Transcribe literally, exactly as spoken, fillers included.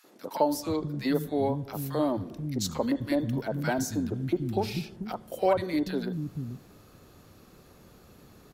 The Council therefore affirmed its commitment to advancing the big push, a coordinated